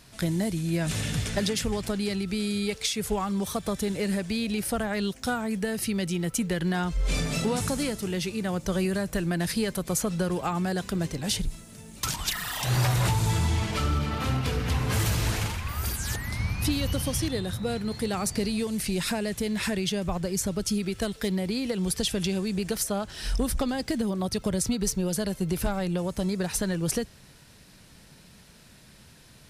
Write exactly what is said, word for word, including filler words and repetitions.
النارية. الجيش الوطني الليبي يكشف عن مخطط إرهابي لفرع القاعدة في مدينة درنا. وقضية اللاجئين والتغيرات المناخية تتصدر أعمال قمة العشرين. في تفاصيل الأخبار، نقل عسكري في حالة حرجة بعد إصابته بطلق ناري للمستشفى الجهوي بقفصة، وفق ما أكده الناطق الرسمي باسم وزارة الدفاع الوطني بالحسن الوسلات.